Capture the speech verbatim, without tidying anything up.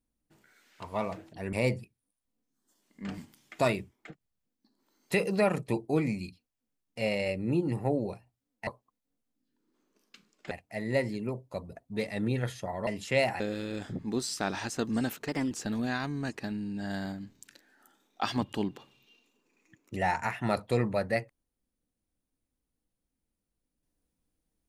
غلط، الهادي. مم. طيب، تقدر تقول لي آه مين هو الذي لقب بأمير الشعراء الشاعر؟ أه بص، على حسب ما انا فاكر ثانوية عامة كان آه، احمد طلبة. لا، أحمد طلبة ده